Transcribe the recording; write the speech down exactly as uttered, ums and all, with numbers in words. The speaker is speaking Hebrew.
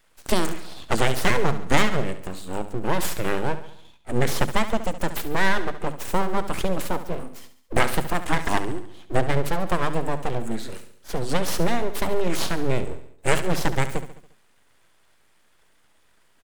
אז ההיסה המודרנית הזאת, גוסלר, משתפת את עצמה בפלטפורמות הכי מסורתיות, באספת העם ובאמצעות הרדיו והטלוויזיה. שזה שני אמצעים ישנים. איך משתפת